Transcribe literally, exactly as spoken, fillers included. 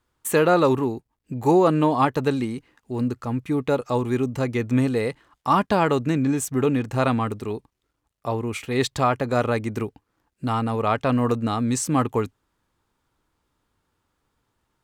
Sedol ಅವ್ರು "ಗೋ" ಅನ್ನೋ ಆಟದಲ್ಲಿ ಒಂದ್ ಕಂಪ್ಯೂಟರ್ ಅವ್ರ್ ವಿರುದ್ಧ ಗೆದ್ಮೇಲೆ ಆಟ ಆಡೋದ್ನೇ ನಿಲ್ಲಿಸ್ಬಿಡೋ ನಿರ್ಧಾರ ಮಾಡುದ್ರು. ಅವ್ರು ಶ್ರೇಷ್ಠ ಆಟಗಾರ್ರಾಗಿದ್ರು, ನಾನ್ ಅವ್ರ್ ಆಟ ನೋಡೋದ್ನ ಮಿಸ್ ಮಾಡ್ಕೊಳ್ತಿದ್ದೆ.